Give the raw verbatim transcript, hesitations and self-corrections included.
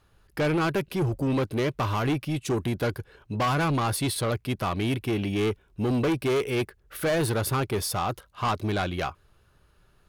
کرناٹک کی حکومت نے پہاڑی کی چوٹی تک بارہ ماسی سڑک کی تعمیر کے لیے ممبئی کے ایک فیض رساں کے ساتھ ہاتھ ملا لیا۔